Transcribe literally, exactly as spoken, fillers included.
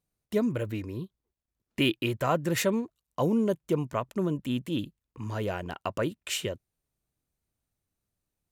सत्यं ब्रवीमि, ते एतादृशम् औन्नत्यं प्राप्नुवन्तीति मया न अपैक्ष्यत्।